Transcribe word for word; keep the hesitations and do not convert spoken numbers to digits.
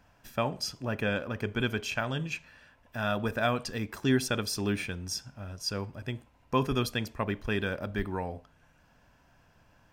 felt like a like a bit of a challenge uh, without a clear set of solutions. Uh, so I think both of those things probably played a, a big role.